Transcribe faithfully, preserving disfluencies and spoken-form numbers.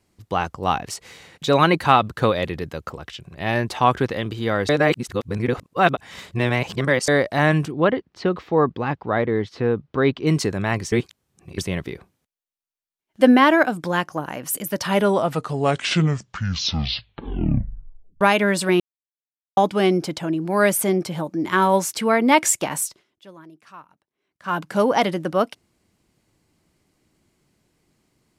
Black Lives. Jelani Cobb co-edited the collection and talked with N P R's and what it took for Black writers to break into the magazine. Here's the interview. The Matter of Black Lives is the title of a collection of pieces. Writers range from Baldwin to Toni Morrison to Hilton Als to our next guest, Jelani Cobb. Cobb co-edited the book